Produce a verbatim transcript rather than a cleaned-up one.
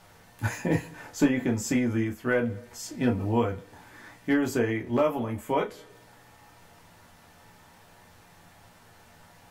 so you can see the threads in the wood. Here's a leveling foot.